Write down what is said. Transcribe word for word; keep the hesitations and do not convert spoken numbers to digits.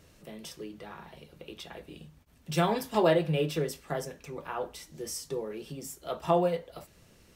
eventually die of H I V. Jones' poetic nature is present throughout this story. He's a poet, a